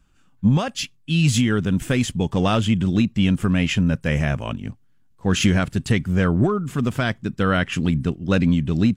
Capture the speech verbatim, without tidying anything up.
much easier than Facebook allows you to delete the information that they have on you. Of course, you have to take their word for the fact that they're actually de- letting you delete